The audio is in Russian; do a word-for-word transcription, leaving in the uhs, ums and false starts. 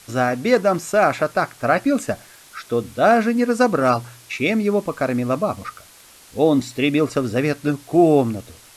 За обедом Саша так торопился, что даже не разобрал, чем его покормила бабушка. Он стремился в заветную комнату,